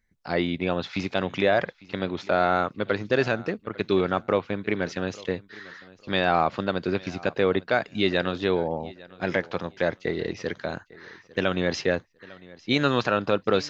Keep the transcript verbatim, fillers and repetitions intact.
Hay, digamos, física nuclear, que me gusta, me parece interesante porque tuve una profe en primer semestre que me daba fundamentos de física teórica y ella nos llevó al reactor nuclear que hay ahí cerca de la universidad y nos mostraron todo el